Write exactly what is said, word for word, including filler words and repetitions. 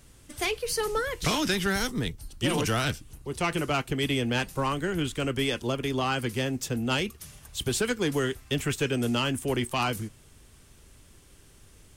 Thank you so much. Oh, thanks for having me. Beautiful drive. We're talking about comedian Matt Braunger, who's going to be at Levity Live again tonight. Specifically, we're interested in the nine forty-five